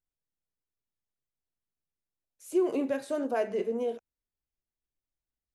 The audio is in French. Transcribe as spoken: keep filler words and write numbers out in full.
Si une personne va devenir